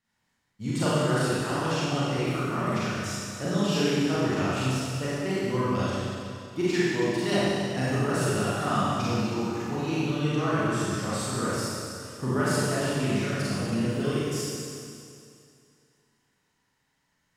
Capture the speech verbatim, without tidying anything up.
You tell Progressive how much you want to pay for car insurance, and they'll show you coverage options that fit your budget. Get your quote today at Progressive dot com and join the over twenty-eight million drivers who trust Progressive. Progressive Casualty Insurance Company and Affiliates.